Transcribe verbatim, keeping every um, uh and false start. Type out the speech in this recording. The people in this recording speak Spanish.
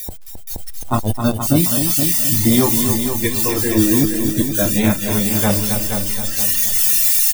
Así veo que sobre el que planea